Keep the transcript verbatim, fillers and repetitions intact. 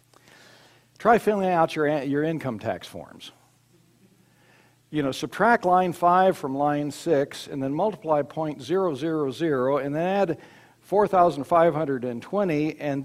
Try filling out your, your income tax forms. You know, subtract line five from line six, and then multiply zero point zero zero zero, and then add four thousand five hundred twenty, and